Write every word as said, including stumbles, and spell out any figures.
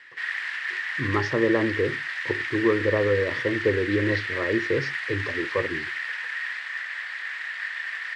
Más adelante obtuvo el grado de agente de bienes raíces en California.